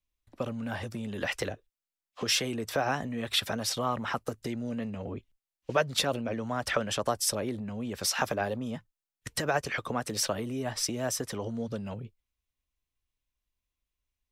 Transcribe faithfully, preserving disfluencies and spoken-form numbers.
أكبر المناهضين للاحتلال. هو الشيء اللي دفعه أنه يكشف عن أسرار محطة ديمون النووي. وبعد انتشار المعلومات حول نشاطات إسرائيل النووية في الصحافة العالمية، اتبعت الحكومات الإسرائيلية سياسة الغموض النووي.